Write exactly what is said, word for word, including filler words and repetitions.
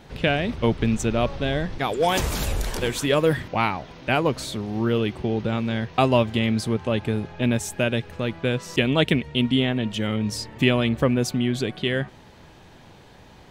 Okay. Opens it up there. Got one. There's the other. Wow. That looks really cool down there. I love games with like a, an aesthetic like this. Getting like an Indiana Jones feeling from this music here.